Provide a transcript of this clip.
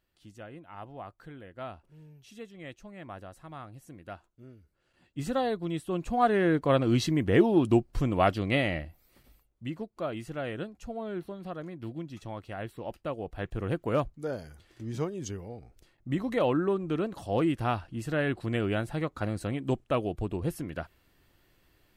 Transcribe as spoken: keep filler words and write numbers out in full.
기자인 아부 아클레가 음. 취재 중에 총에 맞아 사망했습니다. 음. 이스라엘군이 쏜 총알일 거라는 의심이 매우 높은 와중에 미국과 이스라엘은 총을 쏜 사람이 누군지 정확히 알 수 없다고 발표를 했고요. 네, 위선이죠. 미국의 언론들은 거의 다 이스라엘 군에 의한 사격 가능성이 높다고 보도했습니다.